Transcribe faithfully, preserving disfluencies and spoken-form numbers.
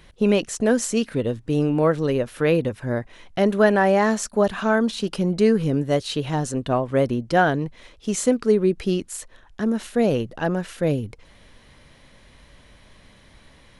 He makes no secret of being mortally afraid of her, and when I ask what harm she can do him that she hasn't already done, he simply repeats, "I'm afraid, I'm afraid."